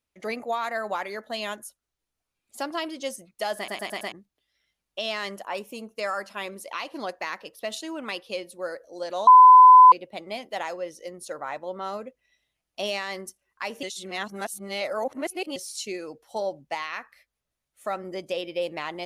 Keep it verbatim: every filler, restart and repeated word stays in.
drink water, water your plants. Sometimes it just doesn't. And I think there are times I can look back, especially when my kids were little, dependent, that I was in survival mode. And I think is to pull back from the day-to-day madness